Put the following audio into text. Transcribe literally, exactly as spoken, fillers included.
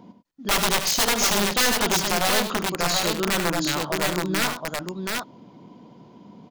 La direcció del centre autoritzarà la incorporació d'un alumne o d'alumna o d'alumne